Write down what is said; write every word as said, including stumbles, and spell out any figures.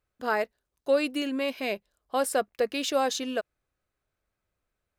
भायर 'कोई दिल में है' हो सप्तकी शो आशिल्लो.